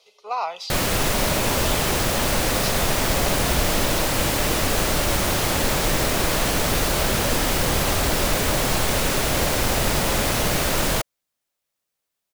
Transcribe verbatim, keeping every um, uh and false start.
It lies.